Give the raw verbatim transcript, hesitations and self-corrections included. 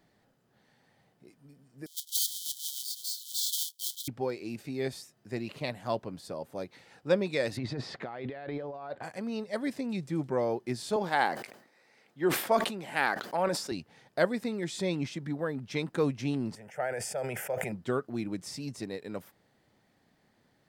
The boy atheist that he can't help himself. Like, let me guess, he says Sky Daddy a lot. I mean, everything you do, bro, is so hack. You're fucking hack. Honestly, everything you're saying, you should be wearing Jinko jeans and trying to sell me fucking dirt weed with seeds in it in a